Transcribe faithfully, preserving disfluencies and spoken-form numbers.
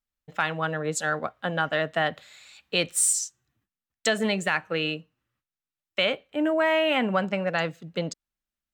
find one reason or another that it's doesn't exactly fit in a way. And one thing that I've been